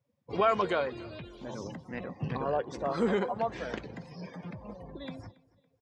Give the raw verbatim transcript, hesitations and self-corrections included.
Where am I going? Middle. Middle. Middle. I like your style. I'm on there.